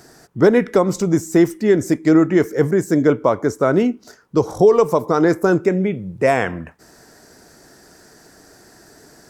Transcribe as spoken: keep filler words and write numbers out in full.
When it comes to the safety and security of every single Pakistani, the whole of Afghanistan can be damned.